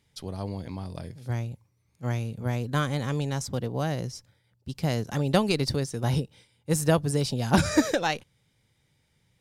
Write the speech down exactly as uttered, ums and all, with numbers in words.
It's what I want in my life. Right, right, right. No, and I mean, that's what it was. Because, I mean, don't get it twisted. Like, it's a dope position, y'all. Like,